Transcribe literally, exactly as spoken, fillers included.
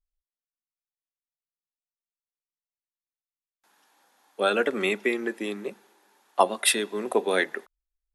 ඔයාලට මේ පේන්න තියෙන්නේ අවක්ෂේප වුණු කාබෝහයිඩ්‍රේට්.